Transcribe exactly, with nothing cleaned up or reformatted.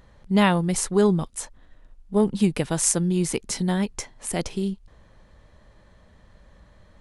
"Now, Miss Wilmot, won't you give us some music tonight?" said he.